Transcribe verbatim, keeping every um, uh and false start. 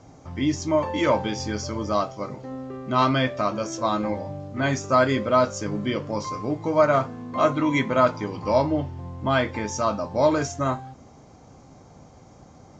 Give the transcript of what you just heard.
Pismo i obesio se u zatvoru. Nama je tada svanulo. Najstariji brat se ubio posle Vukovara, a drugi brat je u domu, majka je sada bolesna,